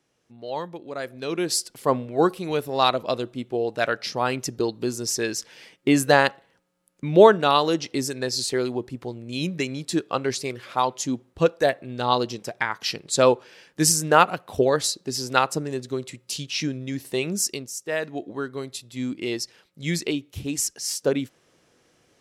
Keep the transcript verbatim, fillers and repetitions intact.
more, but what I've noticed from working with a lot of other people that are trying to build businesses is that more knowledge isn't necessarily what people need. They need to understand how to put that knowledge into action. So this is not a course. This is not something that's going to teach you new things. Instead, what we're going to do is use a case study.